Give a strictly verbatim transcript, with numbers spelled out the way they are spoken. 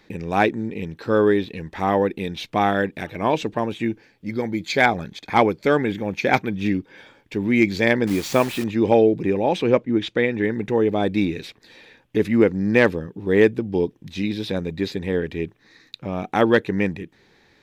enlightened, encouraged, empowered, inspired. I can also promise you, you're going to be challenged. Howard Thurman is going to challenge you to re-examine the assumptions you hold, but he'll also help you expand your inventory of ideas. If you have never read the book, Jesus and the Disinherited, uh, I recommend it.